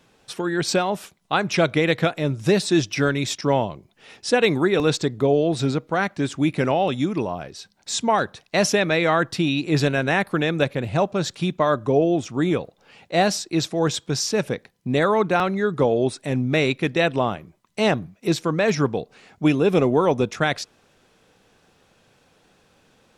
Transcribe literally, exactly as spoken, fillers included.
For yourself? I'm Chuck Gatica, and this is Journey Strong. Setting realistic goals is a practice we can all utilize. SMART, S M A R T, is an acronym that can help us keep our goals real. S is for specific. Narrow down your goals and make a deadline. M is for measurable. We live in a world that tracks